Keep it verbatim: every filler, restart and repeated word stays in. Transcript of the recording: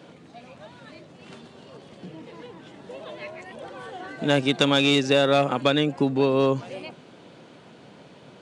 Nah, kita magi ziarah apa nih kubur